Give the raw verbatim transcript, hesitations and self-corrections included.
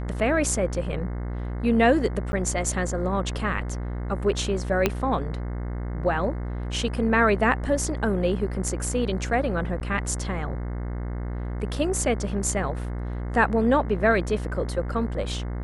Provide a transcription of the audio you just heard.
The fairy said to him, "You know that the princess has a large cat, of which she is very fond. Well, she can marry that person only who can succeed in treading on her cat's tail." The king said to himself, "That will not be very difficult to accomplish.